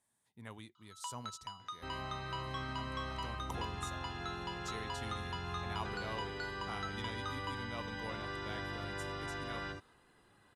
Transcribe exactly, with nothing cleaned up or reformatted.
you know, we, we have so much talent here. I'm going to Cortland Sutton, Jerry Jeudy, and Albert O, and, uh, you know, even Melvin Gordon at the backfield. It's, it's, you know,